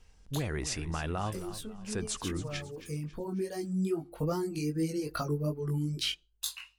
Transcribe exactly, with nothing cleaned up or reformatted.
"Where is he, my love?" said Scrooge. Empoomera nnyo kubanga ebeera ekaluba bulungi.